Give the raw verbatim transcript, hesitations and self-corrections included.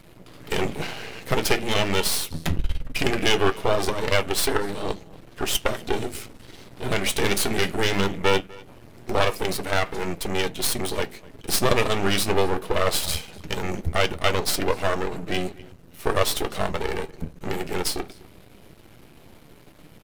and kind of taking on this punitive or quasi-adversarial perspective. And I understand it's in the agreement, but a lot of things have happened, and to me it just seems like it's not an unreasonable request, and I, I don't see what harm it would be for us to accommodate it. I mean, again, it's a